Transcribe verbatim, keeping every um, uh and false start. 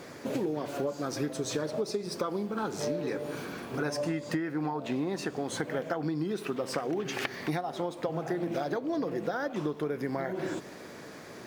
Pulou uma foto nas redes sociais que vocês estavam em Brasília. Parece que teve uma audiência com o secretário, o ministro da Saúde, em relação ao Hospital Maternidade. Alguma novidade, doutora Edmar?